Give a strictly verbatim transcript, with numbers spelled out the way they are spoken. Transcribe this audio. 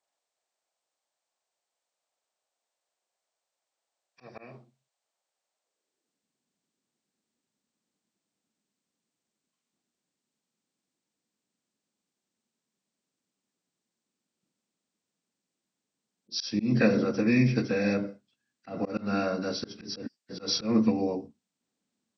Uhum. Sim, cara, exatamente. Até agora na, nessa especialização, eu estou